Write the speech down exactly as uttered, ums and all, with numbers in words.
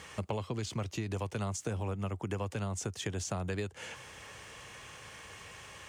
na Palachově smrti devatenáctého ledna roku devatenáct set šedesát devět.